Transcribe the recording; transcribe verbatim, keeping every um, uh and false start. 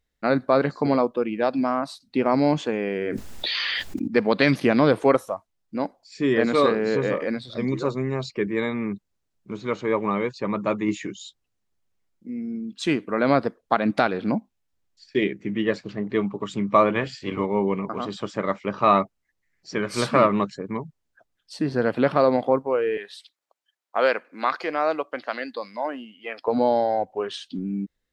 El padre es como la autoridad más, digamos, eh, de potencia, ¿no? De fuerza, ¿no? Sí, En eso, eso ese, es- en ese hay muchas sentido. niñas que tienen, no sé si lo has oído alguna vez, se llama daddy issues. Mm, sí, problemas de parentales, ¿no? Sí, típicas que se han criado un poco sin padres y luego, bueno, pues Ajá. eso se refleja, se refleja a las Sí, noches, ¿no? sí, se refleja a lo mejor, pues, a ver, más que nada en los pensamientos, ¿no? Y, y en cómo, pues, mm,